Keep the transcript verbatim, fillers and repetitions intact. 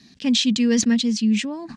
Can she do as much as usual?